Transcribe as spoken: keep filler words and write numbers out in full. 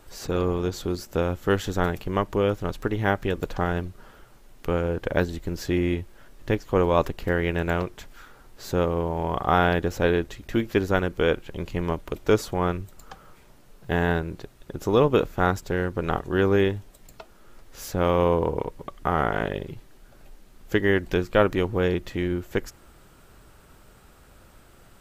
So this was the first design I came up with, and I was pretty happy at the time, but as you can see, it takes quite a while to carry in and out. So I decided to tweak the design a bit and came up with this one, and it's a little bit faster, but not really. So I figured there's got to be a way to fix